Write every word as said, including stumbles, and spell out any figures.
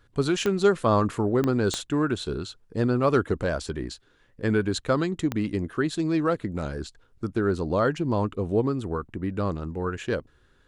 Positions are found for women as stewardesses and in other capacities, and it is coming to be increasingly recognized that there is a large amount of women's work to be done on board a ship.